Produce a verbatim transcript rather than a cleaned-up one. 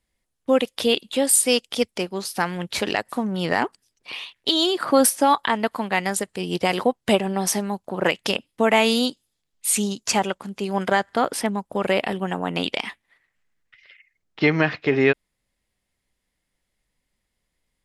porque yo sé que te gusta mucho la comida y justo ando con ganas de pedir algo, pero no se me ocurre qué. Por ahí, si charlo contigo un rato, se me ocurre alguna buena idea. ¿Qué me has querido